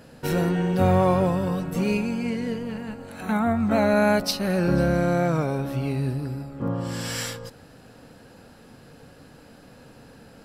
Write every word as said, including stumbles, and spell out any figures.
Even though, dear, how much I love you.